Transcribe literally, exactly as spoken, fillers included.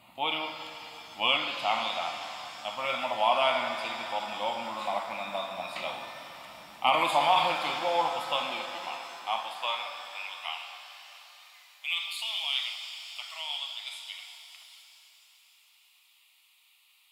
ഒരു വേൾഡ് ചാനലാണ്. അപ്പോഴേ നമ്മുടെ വാതായനങ്ങൾ ശരിക്കും തുറന്ന് ലോകം മുഴുവൻ നടക്കുന്ന എന്താണെന്ന് മനസ്സിലാവും. അറിവ് സമാഹരിച്ച ഒരുപാട് പുസ്തകങ്ങൾ ലഭ്യമാണ്. ആ പുസ്തകങ്ങൾ നിങ്ങൾ കാണും. നിങ്ങൾ പുസ്തകം വായിക്കണം. ചക്രവാളം വികസിക്കണം.